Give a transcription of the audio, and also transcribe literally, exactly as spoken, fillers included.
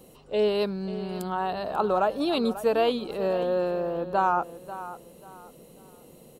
E, eh, allora, io inizierei eh, da